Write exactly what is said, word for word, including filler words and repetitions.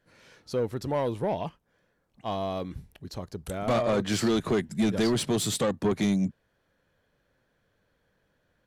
So for tomorrow's Raw, um, we talked about... But, uh, just really quick, yeah, yes. They were supposed to start booking...